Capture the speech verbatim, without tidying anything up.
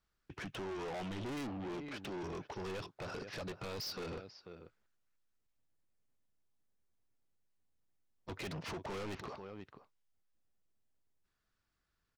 plutôt en mêlée ou euh, plutôt euh, courir, pas, faire des passes euh... Ok, donc faut courir vite quoi. Courir vite, quoi.